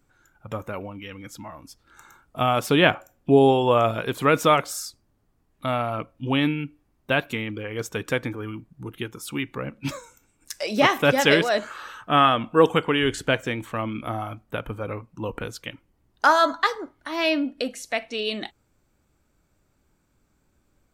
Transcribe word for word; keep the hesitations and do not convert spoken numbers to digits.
about that one game against the Marlins. Uh, so yeah, well, uh, if the Red Sox uh, win that game, they I guess they technically would get the sweep, right? Yeah, yeah, series. They would. Um, real quick, what are you expecting from uh, that Pivetta Lopez game? Um, I'm I'm expecting